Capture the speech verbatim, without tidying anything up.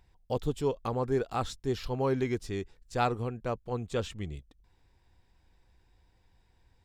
অথচ আমাদের আসতে সময় লেগেছে চার ঘন্টা পঞ্চাশ মিনিট